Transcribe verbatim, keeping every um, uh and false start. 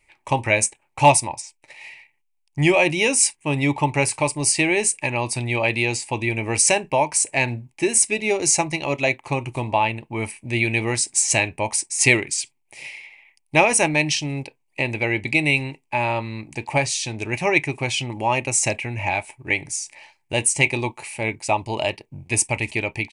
compressed Cosmos. New ideas for new Compressed Cosmos series and also new ideas for the Universe Sandbox, and this video is something I would like to combine with the Universe Sandbox series. Now, as I mentioned in the very beginning, um, the question, the rhetorical question, why does Saturn have rings? Let's take a look, for example, at this particular pic